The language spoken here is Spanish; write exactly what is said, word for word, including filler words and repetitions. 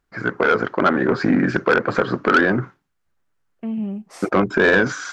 que se puede hacer con amigos y se puede pasar súper bien. Ujú. Entonces,